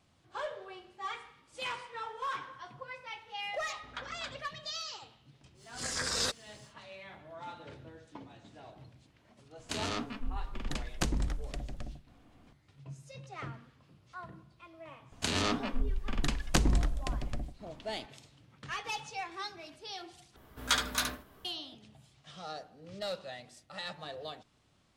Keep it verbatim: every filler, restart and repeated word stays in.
Hungry fast? Just no one. Of course I care. What? Wait, they're coming in. No, business. I am rather thirsty myself. The sun is hot before I enter the forest. Sit down, um, and rest. I'll give you a cup of cold water. Oh, thanks. I bet you're hungry too. Beans. Uh, no thanks. I have my lunch.